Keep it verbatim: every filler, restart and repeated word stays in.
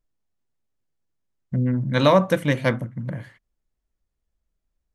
مم. اللي هو الطفل يحبك من الآخر.